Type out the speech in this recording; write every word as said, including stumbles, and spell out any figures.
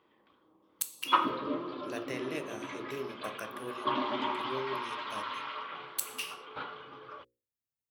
Latel lega i dini pa katoli kilwongo ni papa.